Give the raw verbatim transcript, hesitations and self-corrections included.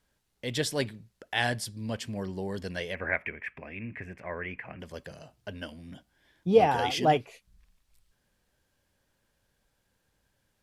It just like adds much more lore than they ever have to explain because it's already kind of like a, a known yeah location. Like